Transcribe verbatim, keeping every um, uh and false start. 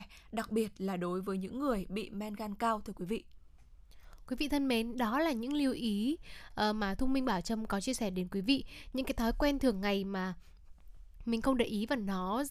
đặc biệt là đối với những người bị men gan cao thưa quý vị. Quý vị thân mến, đó là những lưu ý uh, mà Thu Minh Bảo Trâm có chia sẻ đến quý vị. Những cái thói quen thường ngày mà mình không để ý và nó